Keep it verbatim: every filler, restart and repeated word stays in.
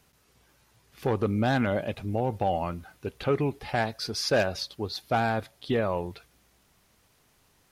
For the manor at Morborne the total tax assessed was five geld.